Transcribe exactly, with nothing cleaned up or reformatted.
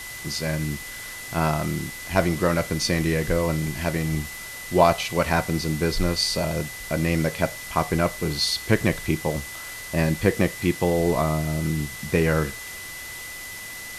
And um, having grown up in San Diego and having watched what happens in business, uh, a name that kept popping up was Picnic People. And Picnic People, um, they are